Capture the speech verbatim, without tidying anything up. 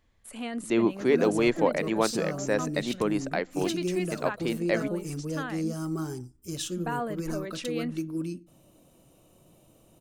They would create a way for anyone to access anybody's iPhone and obtain every... Ballad poetry and